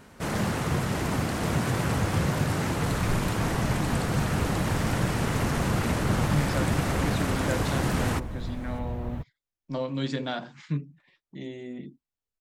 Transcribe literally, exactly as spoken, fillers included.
Exacto, porque subir la chancla, porque si no, no, no hice nada. Y